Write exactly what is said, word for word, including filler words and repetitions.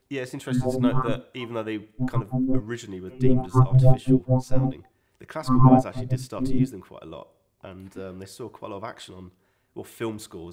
Yeah, it's interesting to note that even though they kind of originally were deemed as artificial sounding, the classical guys actually did start to use them quite a lot, and um, they saw quite a lot of action on, well, film scores